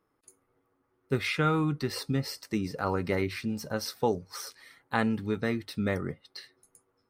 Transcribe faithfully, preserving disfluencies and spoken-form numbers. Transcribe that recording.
The show dismissed these allegations as false and without merit.